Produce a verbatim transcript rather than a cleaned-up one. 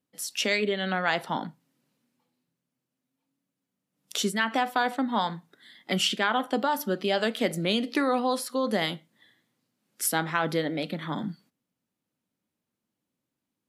Cherry didn't arrive home. She's not that far from home, and she got off the bus with the other kids, made it through a whole school day, somehow didn't make it home.